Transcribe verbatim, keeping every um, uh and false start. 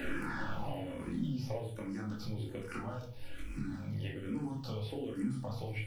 И сразу там Яндекс.Музыка открывает. Я говорю, ну вот Solar минус по солнечному.